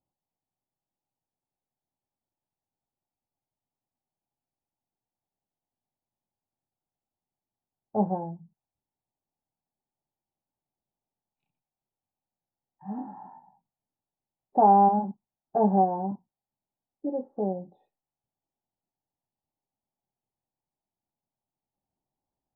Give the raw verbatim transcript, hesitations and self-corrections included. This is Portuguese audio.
Aham. Tá. Aham. Interessante.